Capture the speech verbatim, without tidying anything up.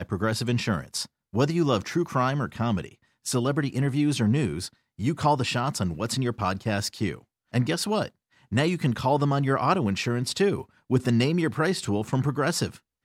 at Progressive Insurance. Whether you love true crime or comedy, celebrity interviews or news, you call the shots on what's in your podcast queue. And guess what? Now you can call them on your auto insurance too with the Name Your Price tool from Progressive.